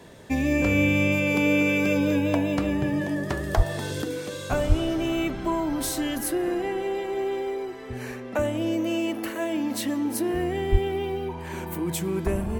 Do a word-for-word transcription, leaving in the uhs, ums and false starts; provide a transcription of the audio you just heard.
爱你不是罪，爱你太沉醉，付出的